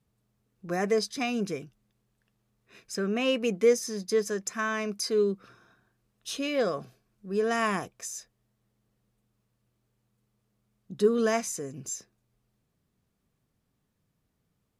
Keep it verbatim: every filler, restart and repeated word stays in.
Weather's changing. So maybe this is just a time to chill, relax, do lessons.